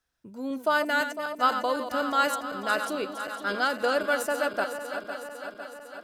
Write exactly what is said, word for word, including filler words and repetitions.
गुंफा नाच वा बौध्द मास्क नाचूय हांगा दर वर्सा जाता.